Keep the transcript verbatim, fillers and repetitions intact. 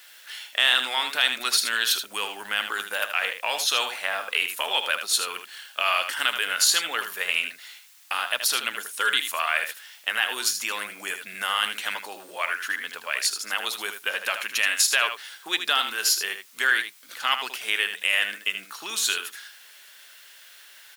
And longtime listeners will remember that I also have a follow-up episode, uh, kind of in a similar vein, uh, episode number thirty-five, and that was dealing with non-chemical water treatment devices. And that was with uh, Doctor Janet Stout, who had done this uh, very complicated and inclusive